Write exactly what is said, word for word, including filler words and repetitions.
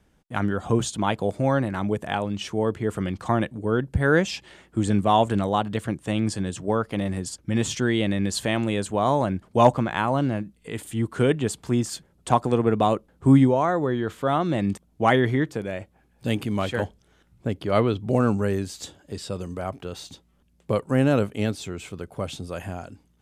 I'm your host, Michael Horn, and I'm with Alan Schwarb here from Incarnate Word Parish, who's involved in a lot of different things in his work and in his ministry and in his family as well. And welcome, Alan. And if you could, just please talk a little bit about who you are, where you're from, and why you're here today. Thank you, Michael. Sure. Thank you. I was born and raised a Southern Baptist, but ran out of answers for the questions I had.